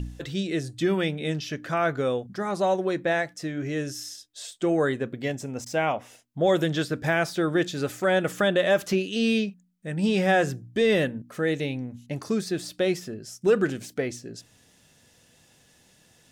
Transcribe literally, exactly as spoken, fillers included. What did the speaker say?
what he is doing in Chicago draws all the way back to his story that begins in the South. More than just a pastor, Rich is a friend, a friend of F T E, and he has been creating inclusive spaces, liberative spaces.